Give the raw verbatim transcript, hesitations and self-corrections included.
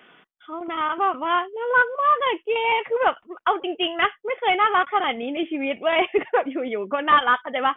เขานะแบบว่าน่ารักมากอะเกคือแบบเอาจริงๆนะไม่เคยน่ารักขนาดนี้ในชีวิตเว้ยแบบอยู่ๆก็น่ารักเข้าใจปะ